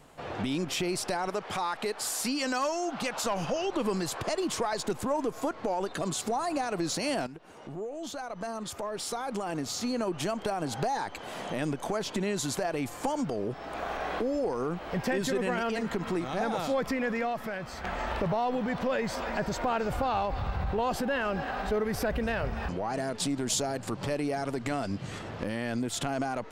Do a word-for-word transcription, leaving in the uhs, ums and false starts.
Being chased out of the pocket, C and O gets a hold of him as Petty tries to throw the football. It comes flying out of his hand, rolls out of bounds far sideline as C and O jumped on his back. And the question is, is that a fumble or is it an incomplete pass? Number fourteen of the offense. The ball will be placed at the spot of the foul. Loss of down, so it'll be second down. Wideouts either side for Petty out of the gun. And this time out of